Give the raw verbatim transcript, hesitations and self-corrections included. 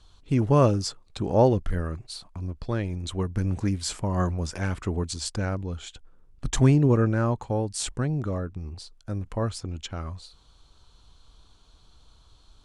He was, to all appearance, on the plains where Ben Cleave's farm was afterwards established, between what are now called Spring Gardens and the parsonage house.